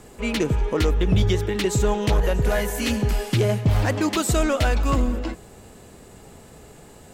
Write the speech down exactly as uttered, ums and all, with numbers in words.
All of them D Js play the song more than twice. Yeah, I do go solo, I go.